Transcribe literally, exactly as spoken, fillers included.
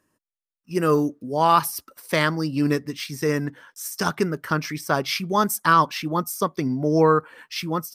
you know, WASP family unit that she's in, stuck in the countryside. She wants out. She wants something more. She wants